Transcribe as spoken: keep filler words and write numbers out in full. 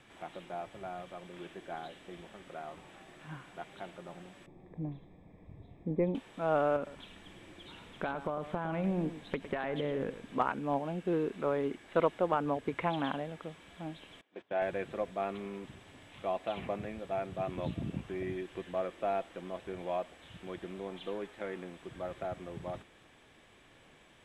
ปากกระดาษลาบางในเวทีการเป็นหมวกข้างกระดาษดักข้างกระดองนี่จึงการก่อสร้างนี่ไปใจในบ้านหมอกนั่นคือโดยสรุปตัวบ้านหมอกปีข้างหน้าเลยแล้วก็ไปใจในสรุปบ้านก่อสร้างบ้านนี้ก็ได้บ้านหมอกที่ปุตบาร์ซาจำนวนเชิงวัดมวยจำนวนโดยเชยหนึ่งปุตบาร์ซาหนึ่งวัด